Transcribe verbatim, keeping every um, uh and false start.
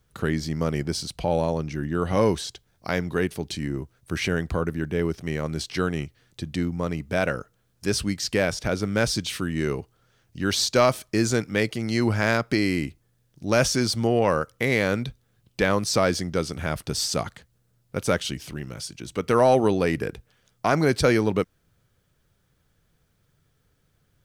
Crazy Money. This is Paul Ollinger, your host. I am grateful to you for sharing part of your day with me on this journey to do money better. This week's guest has a message for you. Your stuff isn't making you happy. Less is more, and downsizing doesn't have to suck. That's actually three messages, but they're all related. I'm going to tell you a little bit